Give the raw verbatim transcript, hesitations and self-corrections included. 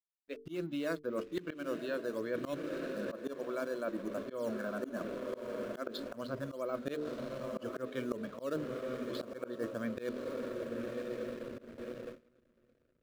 de cien días, de los cien primeros días de gobierno del Partido Popular en la Diputación granadina. Claro, si estamos haciendo balance, yo creo que lo mejor es hacerlo directamente